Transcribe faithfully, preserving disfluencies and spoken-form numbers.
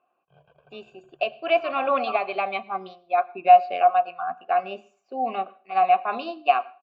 Sì, sì, sì. Eppure sono l'unica della mia famiglia a cui piace la matematica. Nessuno nella mia famiglia